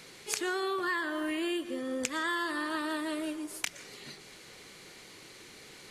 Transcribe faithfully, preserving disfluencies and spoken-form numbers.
So I realize